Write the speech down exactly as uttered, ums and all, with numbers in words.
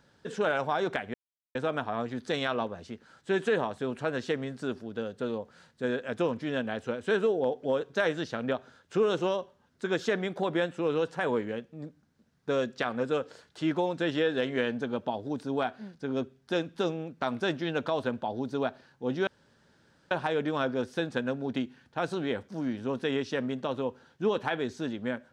出来的话，又感觉上面好像去镇压老百姓，所以最好是用穿着宪兵制服的这种这呃这种军人来出来。所以说我我再一次强调，除了说这个宪兵扩编，除了说蔡委员的讲的这提供这些人员这个保护之外，这个政政党政军的高层保护之外，我觉得还有另外一个深层的目的，他是不是也赋予说这些宪兵到时候如果台北市里面